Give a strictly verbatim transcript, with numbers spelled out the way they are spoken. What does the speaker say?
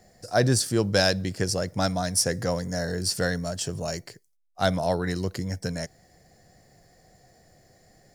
I just feel bad because like my mindset going there is very much of like, I'm already looking at the next